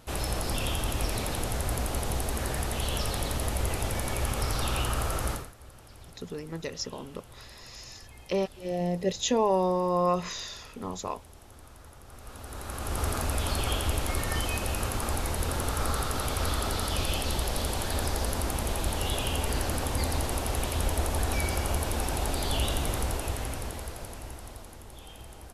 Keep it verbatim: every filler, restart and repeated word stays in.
Tutto di mangiare il secondo. E e perciò non lo so.